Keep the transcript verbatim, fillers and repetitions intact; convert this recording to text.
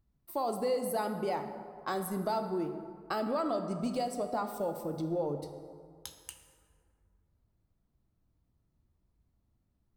Falls dey Zambia and Zimbabwe and be one of the biggest waterfall for the world.